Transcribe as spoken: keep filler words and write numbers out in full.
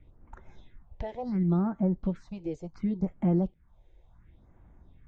Parallèlement, elle poursuit des études à l'Académie.